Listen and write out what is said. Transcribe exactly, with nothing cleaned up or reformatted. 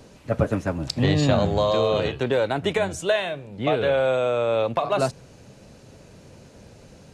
dapat sama-sama. Hmm. InsyaAllah. Betul. Itu dia. Nantikan Slam yeah. pada empat belas